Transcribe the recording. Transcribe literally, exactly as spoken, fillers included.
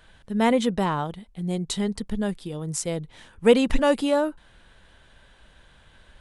The manager bowed and then turned to Pinocchio and said, "Ready, Pinocchio?"